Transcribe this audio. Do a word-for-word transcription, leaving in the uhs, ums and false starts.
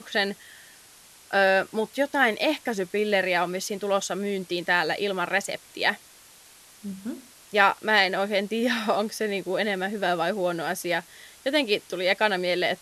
öö, mutta jotain ehkäisypilleriä on vissiin tulossa myyntiin täällä ilman reseptiä. Mm-hmm. Ja mä en oikein tiedä, onko se niinku enemmän hyvä vai huono asia. Jotenkin tuli ekana mieleen, että